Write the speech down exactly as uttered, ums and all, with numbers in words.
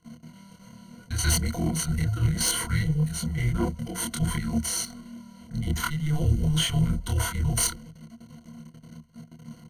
Es ist mir gut, Nicholas Frame is made up of two fields. Niet video onschuldig two fields.